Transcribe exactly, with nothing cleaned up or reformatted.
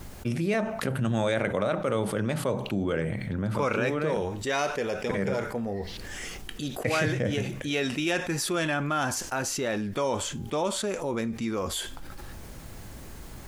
El día creo que no me voy a recordar, pero el mes fue octubre. El mes fue Correcto, octubre, ya te la tengo pero... que dar como vos. ¿Y, cuál, y, ¿Y el día te suena más hacia el dos, doce o veintidós?